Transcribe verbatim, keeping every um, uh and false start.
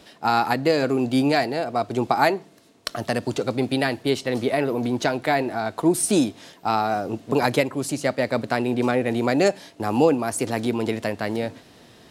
uh, ada rundingan uh, perjumpaan antara pucuk kepimpinan P H dan B N untuk membincangkan uh, kerusi, uh, pengagihan kerusi siapa yang akan bertanding di mana dan di mana. Namun masih lagi menjadi tanya-tanya